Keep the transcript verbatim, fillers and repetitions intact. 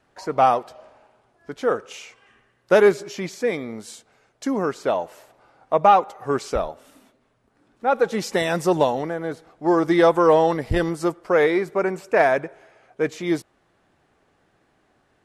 about the church. That is, she sings to herself, about herself. Not that she stands alone and is worthy of her own hymns of praise, but instead that she is